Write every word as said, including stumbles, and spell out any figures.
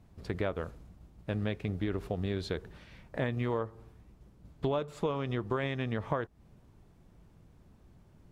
together and making beautiful music. And your blood flow in your brain and your heart